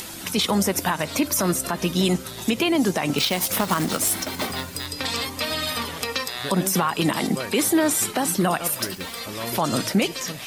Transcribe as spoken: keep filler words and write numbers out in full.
umsetzbare Tipps und Strategien, mit denen du dein Geschäft verwandelst. Und zwar in ein Business, das läuft. Von und mit